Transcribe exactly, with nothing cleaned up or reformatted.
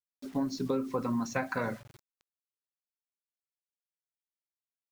responsible for the massacre.